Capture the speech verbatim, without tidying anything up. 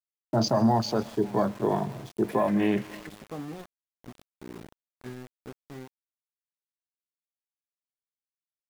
Sincèrement, ça, je sais pas, toi. Je sais pas, mais...